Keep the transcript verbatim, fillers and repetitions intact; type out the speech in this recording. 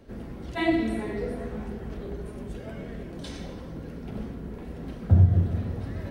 Thank you, scientists.